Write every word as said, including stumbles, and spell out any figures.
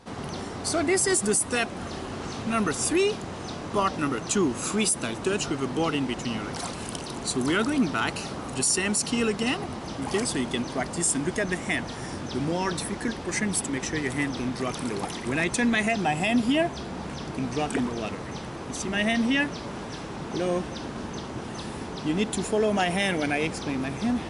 So this is the step number three, part number two, freestyle touch with a board in between your legs. So we are going back, the same skill again, okay, so you can practice and look at the hand. The more difficult portion is to make sure your hand don't drop in the water. When I turn my head, my hand here can drop in the water. You see my hand here? Hello? You need to follow my hand when I explain my hand.